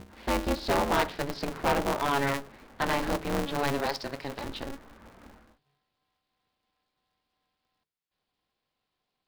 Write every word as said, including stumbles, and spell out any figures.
Thank you so much for this incredible honor, and I hope you enjoy the rest of the convention.